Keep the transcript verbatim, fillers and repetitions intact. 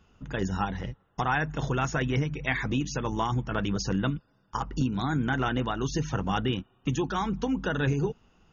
का इजहार है। और आयत का खुलासा यह है कि ए हबीब सल्लल्लाहु अलैहि वसल्लम, आप ईमान न लाने वालों से फरमा दें कि जो काम तुम कर रहे हो